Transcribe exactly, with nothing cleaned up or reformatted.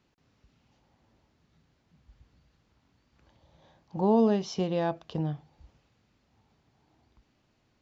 голая серябкина